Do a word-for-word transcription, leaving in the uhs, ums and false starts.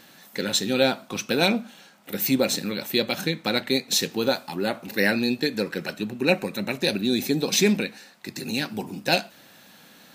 que la señora Cospedal reciba al señor García Paje para que se pueda hablar realmente de lo que el Partido Popular, por otra parte, ha venido diciendo siempre, que tenía voluntad